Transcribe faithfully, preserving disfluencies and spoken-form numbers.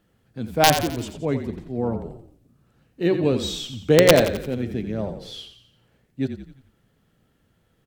In fact, it was quite deplorable. It was bad, if anything else. You